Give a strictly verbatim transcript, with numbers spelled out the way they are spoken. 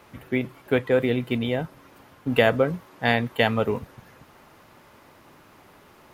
between Equatorial Guinea, Gabon and Cameroon.